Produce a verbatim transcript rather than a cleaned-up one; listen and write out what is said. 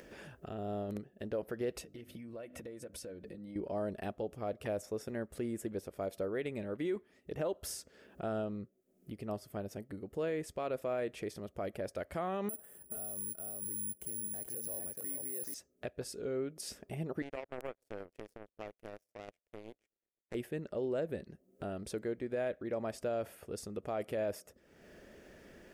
Um, and don't forget, if you like today's episode and you are an Apple Podcast listener, please leave us a five-star rating and a review. It helps. Um, you can also find us on Google Play, Spotify, chase thomas podcast dot com, um, um, where you can access all my previous episodes and read all my work. So chase thomas podcast slash page hyphen eleven. Um, so go do that, read all my stuff, listen to the podcast.